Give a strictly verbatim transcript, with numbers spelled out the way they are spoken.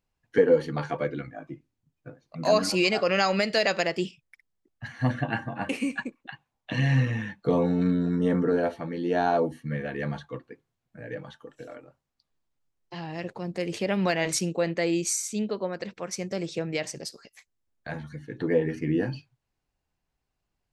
Pero si es más capaz te lo envía a ti. O si viene con un aumento era para ti. Con un miembro de la familia, uf, me daría más corte. Me daría más corte, la verdad. A ver, ¿cuánto eligieron? Bueno, el cincuenta y cinco coma tres por ciento eligió enviárselo a su jefe. A su jefe. ¿Tú qué elegirías?